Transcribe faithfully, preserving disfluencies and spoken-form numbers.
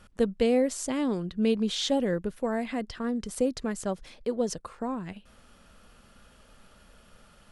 The bare sound made me shudder before I had time to say to myself it was a cry.